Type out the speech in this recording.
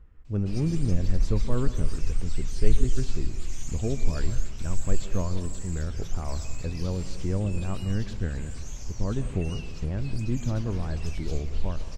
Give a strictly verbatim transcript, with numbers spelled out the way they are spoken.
When the wounded man had so far recovered that they could safely proceed, the whole party, now quite strong in its numerical power, as well as skill and mountaineer experience, departed for, and in due time arrived at the old park.